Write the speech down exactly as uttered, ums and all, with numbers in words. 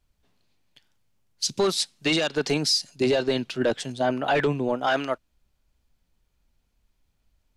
Suppose these are the things, these are the introductions. I'm I don't want I'm not